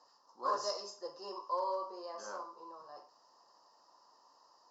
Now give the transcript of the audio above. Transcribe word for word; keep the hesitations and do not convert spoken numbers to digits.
What's, oh, that is the game. Oh, Beyasom, yeah. You know, like.